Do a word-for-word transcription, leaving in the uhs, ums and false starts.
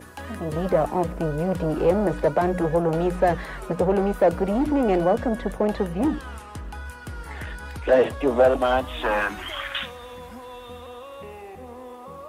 The leader of the U D M, Mister Bantu Holomisa. Mister Holomisa, good evening and welcome to Point of View. Thank you very much. Um,